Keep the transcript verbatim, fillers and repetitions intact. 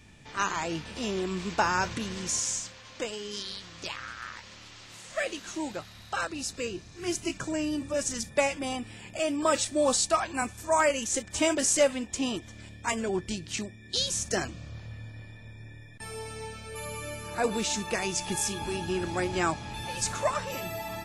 I am Bobby Spade. Freddy Krueger, Bobby Spade, Mister Clean versus Batman, and much more starting on Friday, September seventeenth. I know D Q Eastern. I wish you guys could see Wayne Needham right now. He's crying.